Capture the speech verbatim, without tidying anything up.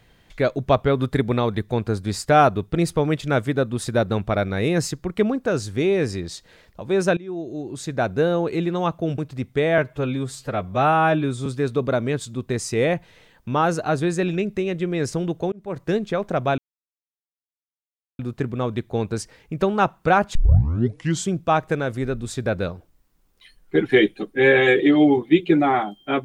o papel do Tribunal de Contas do Estado, principalmente na vida do cidadão paranaense, porque muitas vezes, talvez ali o, o, o cidadão, ele não acompanha muito de perto ali os trabalhos, os desdobramentos do T C E, mas às vezes ele nem tem a dimensão do quão importante é o trabalho do Tribunal de Contas. Então, na prática, o que isso impacta na vida do cidadão? Perfeito. É, eu vi que na, na